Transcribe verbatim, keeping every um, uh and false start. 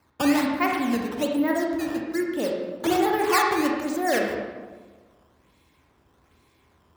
And then pressing him to take another piece of fruitcake and another helping of preserve.